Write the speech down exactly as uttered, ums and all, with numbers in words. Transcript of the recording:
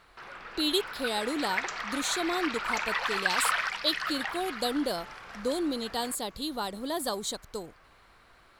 पीडित खेळाडूला दृश्यमान दुखापत केल्यास एक किरकोळ दंड दोन मिनिटांसाठी वाढवला जाऊ शकतो.